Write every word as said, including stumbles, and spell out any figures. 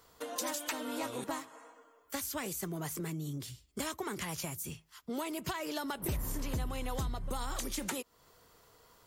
That's why some of us maningi. Ndawa kumankala chati. Mweni paila my bits ndina mwena wa maba with your big